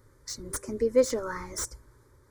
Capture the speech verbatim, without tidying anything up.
Can be visualized.